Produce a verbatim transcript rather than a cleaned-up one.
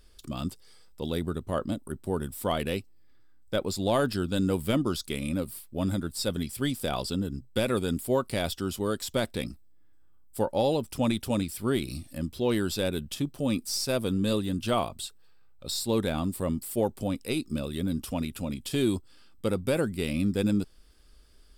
month, the Labor Department reported Friday. That was larger than November's gain of one hundred seventy-three thousand and better than forecasters were expecting. For all of twenty twenty-three, employers added two point seven million jobs, a slowdown from four point eight million in twenty twenty-two, but a better gain than in the